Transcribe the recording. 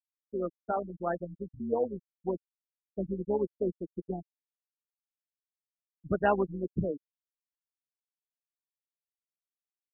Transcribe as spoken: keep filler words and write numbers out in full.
They were sounding like him. He always would, and he was always faithful to them. But that wasn't the case.